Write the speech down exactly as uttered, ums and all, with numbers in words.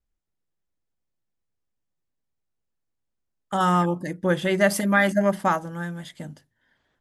Ah, ok. Pois, aí deve ser mais abafado, não é? Mais quente.